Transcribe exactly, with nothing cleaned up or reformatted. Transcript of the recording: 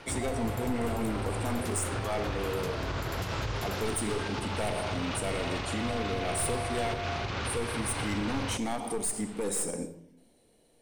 Câștigat un premiu la un important festival al părților cu chitară în țara vecină, la Sofia, Sofijski noć na Torski pesen.